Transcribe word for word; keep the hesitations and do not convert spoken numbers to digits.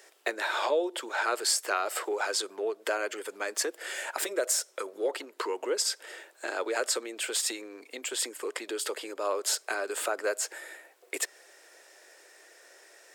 and how to have a staff who has a more data-driven mindset. I think that's a work in progress. Uh, we had some interesting, interesting thought leaders talking about uh, the fact that it's